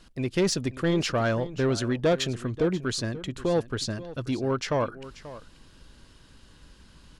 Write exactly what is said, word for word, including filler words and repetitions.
In the case of the Crane trial, there was a reduction from thirty percent to twelve percent of the ore chart.